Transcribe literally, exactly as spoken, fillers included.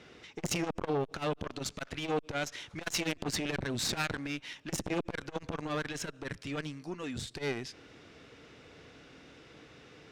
He sido provocado por dos patriotas, me ha sido imposible rehusarme, les pido perdón por no haberles advertido a ninguno de ustedes.